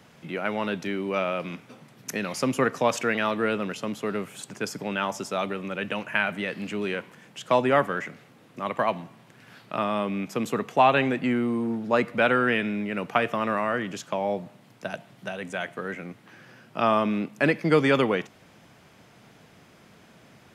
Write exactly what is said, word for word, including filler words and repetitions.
I want to do um, you know, some sort of clustering algorithm or some sort of statistical analysis algorithm that I don't have yet in Julia. Just call the R version, not a problem. Um, some sort of plotting that you like better in you know, Python or R, you just call that, that exact version. Um, and it can go the other way.